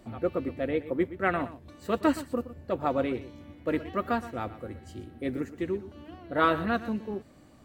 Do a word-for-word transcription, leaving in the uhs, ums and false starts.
କାବ୍ୟ କବିତାରେ କବିପ୍ରାଣ ସ୍ୱତଃସ୍ଫୂର୍ତ୍ତ ଭାବରେ ପରିପ୍ରକାଶ ଲାଭ କରିଛି। ଏ ଦୃଷ୍ଟିରୁ ରାଧାନାଥଙ୍କୁ